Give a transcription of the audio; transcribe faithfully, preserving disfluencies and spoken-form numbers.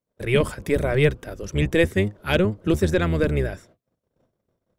Rioja Tierra Abierta dos mil trece, Aro, Luces de la Modernidad.